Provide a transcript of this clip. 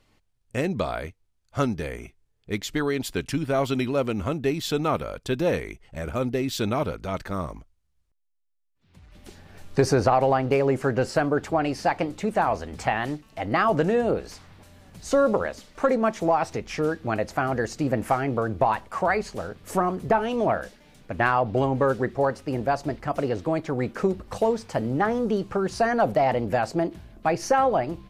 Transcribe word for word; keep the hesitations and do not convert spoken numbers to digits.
And by Hyundai. Experience the two thousand eleven Hyundai Sonata today at Hyundai Sonata dot com. This is Autoline Daily for December twenty-second, two thousand ten. And now the news. Cerberus pretty much lost its shirt when its founder Steven Feinberg bought Chrysler from Daimler. But now Bloomberg reports the investment company is going to recoup close to ninety percent of that investment by selling